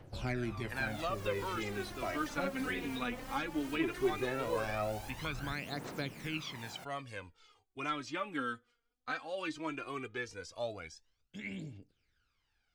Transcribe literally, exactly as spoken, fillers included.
highly differential. And I love the verse. The verse I've been reading, like, I will wait upon the Lord because my expectation is from him. When I was younger, I always wanted to own a business, always.